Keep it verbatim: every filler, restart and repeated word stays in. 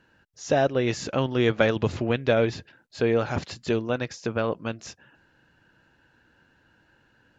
Sadly, it's only available for Windows, so you'll have to do Linux development.